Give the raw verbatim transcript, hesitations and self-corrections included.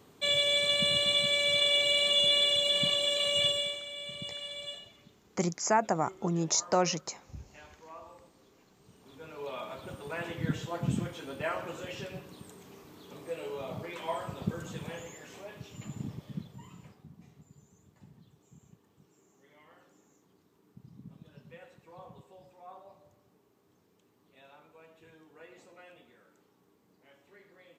тридцатого уничтожить.